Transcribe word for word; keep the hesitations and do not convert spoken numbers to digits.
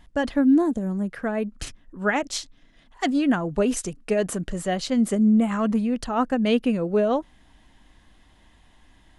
But her mother only cried, "Wretch! Have you not wasted goods and possessions, and now do you talk of making a will?"